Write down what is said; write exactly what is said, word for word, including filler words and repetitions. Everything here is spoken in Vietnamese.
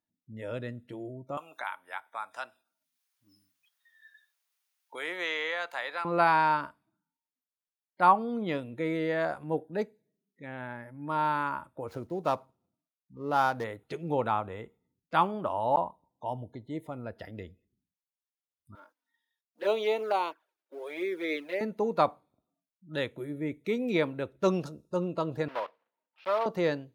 nhớ đến chú tâm cảm giác toàn thân. Quý vị thấy rằng là trong những cái mục đích mà của sự tu tập là để chứng ngộ đạo đế, trong đó có một cái chí phần là chánh định. Đương nhiên là quý vị nên tu tập để quý vị kinh nghiệm được từng từng tầng thiền một, sơ thiền,